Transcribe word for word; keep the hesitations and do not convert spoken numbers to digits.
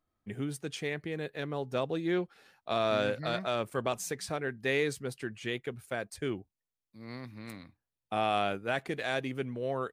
who's the champion at M L W uh, mm-hmm. uh, uh, for about six hundred days, Mister Jacob Fatu. Mm-hmm. Uh, that could add even more